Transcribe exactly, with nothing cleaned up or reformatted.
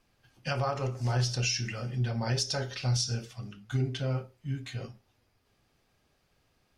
Er war dort Meisterschüler in der Meisterklasse von Günter Uecke.